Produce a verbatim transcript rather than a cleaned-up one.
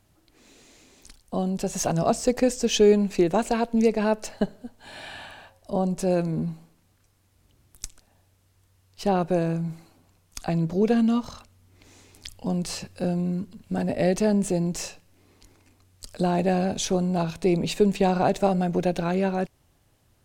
Und das ist an der Ostseeküste, schön viel Wasser hatten wir gehabt. Und ähm, ich habe einen Bruder noch und ähm, meine Eltern sind leider schon nachdem ich fünf Jahre alt war und mein Bruder drei Jahre alt,